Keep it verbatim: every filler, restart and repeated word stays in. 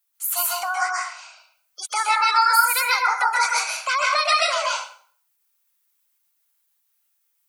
戦闘、痛手目のするがごとく大火力で